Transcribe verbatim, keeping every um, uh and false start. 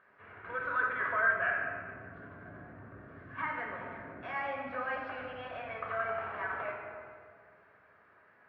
What's it like when you're firing that? Heavenly. I enjoy shooting it and enjoy being out here.